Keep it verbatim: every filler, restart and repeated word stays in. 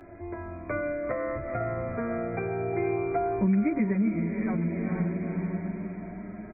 Au milieu des années mille huit cent dix.